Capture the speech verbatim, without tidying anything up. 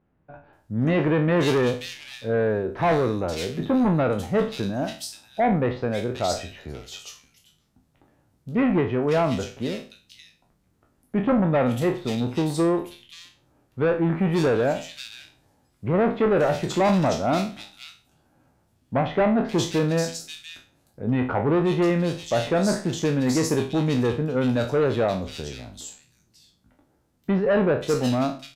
megri megri e, tavırları, bütün bunların hepsine on beş senedir karşı çıkıyoruz. Bir gece uyandık ki bütün bunların hepsi unutuldu ve ülkücülere gerekçeleri açıklanmadan başkanlık sistemini kabul edeceğimiz, başkanlık sistemini getirip bu milletin önüne koyacağımız söylendi. Biz elbette buna